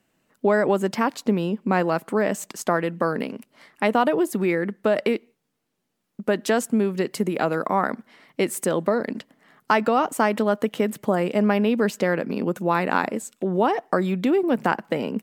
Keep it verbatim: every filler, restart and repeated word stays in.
Where it was attached to me, my left wrist started burning. I thought it was weird, but it but just moved it to the other arm. It still burned. I go outside to let the kids play, and my neighbor stared at me with wide eyes. "What are you doing with that thing?"